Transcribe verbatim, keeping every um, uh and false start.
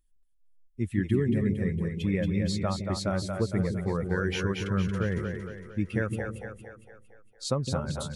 If you're doing anything with G M E stock besides flipping it for a very short-term trade, be careful. Sometimes,